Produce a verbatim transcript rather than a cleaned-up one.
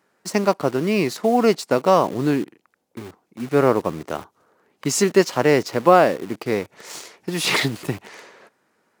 생각하더니 소홀해지다가 오늘 이별하러 갑니다. 있을 때 잘해 제발 이렇게 해주시는데